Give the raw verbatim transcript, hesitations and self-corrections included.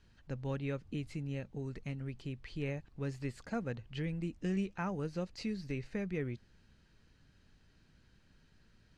The body of eighteen-year-old Enrique Pierre was discovered during the early hours of Tuesday, February